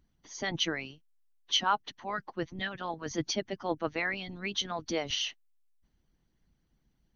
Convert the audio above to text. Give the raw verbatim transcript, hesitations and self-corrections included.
century, chopped pork with Knödel was a typical Bavarian regional dish.